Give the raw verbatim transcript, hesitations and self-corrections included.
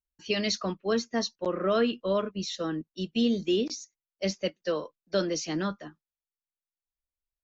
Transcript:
Canciones compuestas por Roy Orbison y Bill Dees, excepto donde se anota.